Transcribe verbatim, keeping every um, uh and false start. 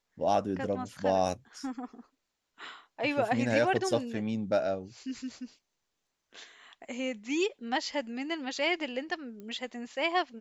وقعدوا كانت يضربوا في مسخرة. بعض. ايوه، وشوف هي مين دي هياخد برضو صف من مين بقى و... هي دي مشهد من المشاهد اللي انت م- مش هتنساها في